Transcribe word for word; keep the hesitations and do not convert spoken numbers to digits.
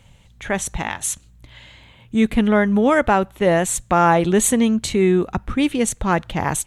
trespass. You can learn more about this by listening to a previous podcast